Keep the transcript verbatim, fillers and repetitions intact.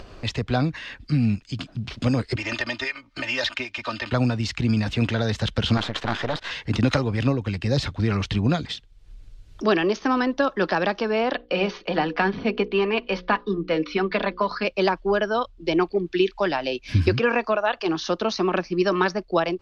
este plan y, bueno, evidentemente medidas que, que contemplan una discriminación clara de estas personas extranjeras. Entiendo que al gobierno lo que le queda es acudir a los tribunales. Bueno, en este momento lo que habrá que ver es el alcance que tiene esta intención que recoge el acuerdo de no cumplir con la ley. Uh-huh. Yo quiero recordar que nosotros hemos recibido más de cuarenta